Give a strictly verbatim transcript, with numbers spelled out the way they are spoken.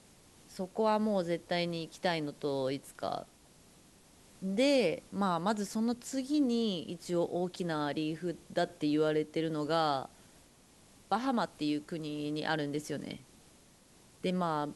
そこはもう絶対に行きたいのと、いつか。で、まあ、まずその次に一応大きなリーフだって言われてるのが、バハマっていう国にあるんですよね。で、まあ、